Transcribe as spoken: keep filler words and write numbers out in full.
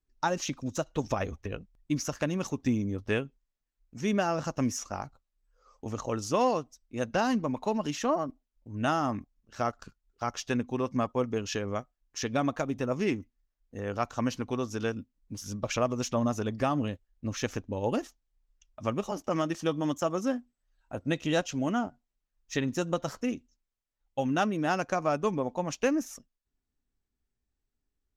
א' שהיא קבוצה טובה יותר, עם שחקנים איכותיים יותר, והיא מארחת המשחק, ובכל זאת, היא עדיין במקום הראשון, אמנם רק, רק שתי נקודות מהפועל באר שבע, כשגם מכבי תל אביב, רק חמש נקודות, זה, זה בשלב הזה של העונה זה לגמרי נושפת בעורף, אבל בכל זאת אתה מעדיף להיות במצב הזה, על פני קריית שמונה, שנמצאת בתחתית, אמנם היא מעל הקו האדום במקום ה-שתים עשרה,